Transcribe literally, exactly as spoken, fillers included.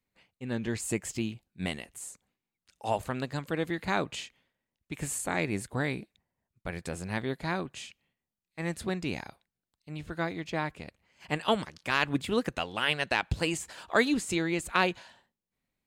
in under sixty minutes. All from the comfort of your couch. Because society is great, but it doesn't have your couch. And it's windy out. And you forgot your jacket. And oh my God, would you look at the line at that place? Are you serious? I